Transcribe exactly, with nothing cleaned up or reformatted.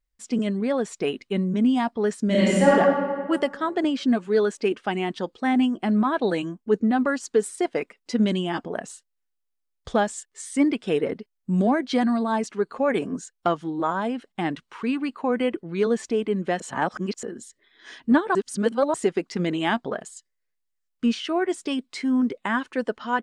investing in real estate in Minneapolis, Minnesota, with a combination of real estate financial planning and modeling with numbers specific to Minneapolis, plus syndicated, more generalized recordings of live and pre-recorded real estate investments, not specific to Minneapolis. Be sure to stay tuned after the podcast